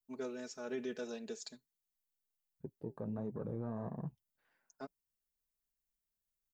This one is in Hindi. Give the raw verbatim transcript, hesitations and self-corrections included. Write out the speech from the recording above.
हम कर रहे हैं, सारे डेटा साइंटिस्ट हैं। फिर तो करना ही पड़ेगा। हाँ,